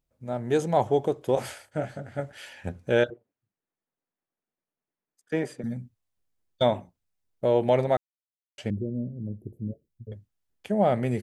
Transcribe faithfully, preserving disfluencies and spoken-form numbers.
Na mesma rua que eu tô. É, sim, sim. Não, eu moro numa caixa, então não- não- que é uma mini